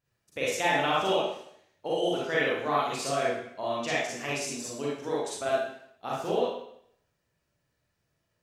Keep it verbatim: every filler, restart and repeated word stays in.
best game. And I thought all the credit, rightly so, on Jackson Hastings and Luke Brooks, but I thought